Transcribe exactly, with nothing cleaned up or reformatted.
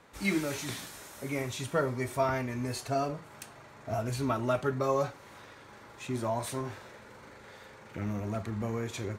even though she's, again, she's perfectly fine in this tub. Uh, this is my leopard boa. She's awesome. Don't know what a leopard boa is. Check out